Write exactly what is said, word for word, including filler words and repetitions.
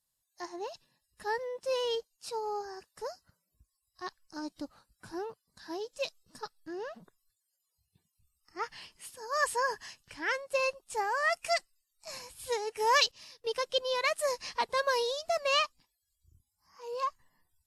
あれ関税懲悪あ、あと、かん、改善、か、んあ、そうそう、完全懲悪すごい見かけによらず、頭いいんだね。あ